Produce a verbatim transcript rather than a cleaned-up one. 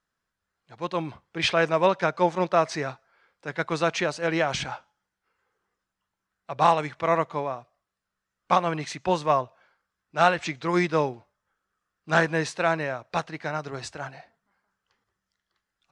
A potom prišla jedna veľká konfrontácia, tak ako začias Eliáša a Bálových prorokov a panovník si pozval najlepších druidov na jednej strane a Patrika na druhej strane.